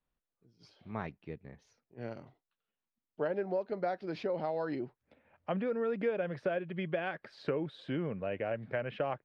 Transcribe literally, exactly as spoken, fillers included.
My goodness. Yeah. Brandon, welcome back to the show. How are you? I'm doing really good. I'm excited to be back so soon. Like, I'm kind of shocked